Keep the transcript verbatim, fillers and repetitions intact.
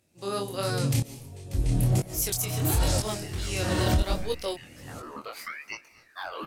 был э, сертифицирован и даже работал